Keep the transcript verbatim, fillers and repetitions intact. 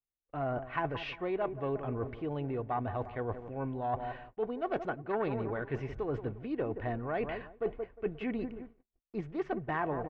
Uh, have a straight-up vote on repealing the Obama healthcare reform law. Well, we know that's not going anywhere because he still has the veto pen, right? But, but Judy, is this a battle